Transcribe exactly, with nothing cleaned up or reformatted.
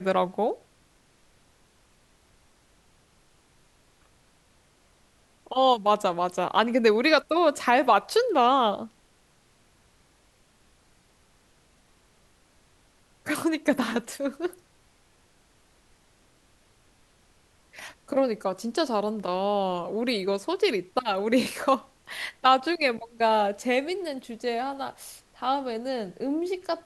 더라고. 어, 맞아, 맞아. 아니, 근데 우리가 또 잘 맞춘다. 그러니까 나도. 그러니까 진짜 잘한다. 우리 이거 소질 있다. 우리 이거 나중에 뭔가 재밌는 주제 하나, 다음에는 음식 같은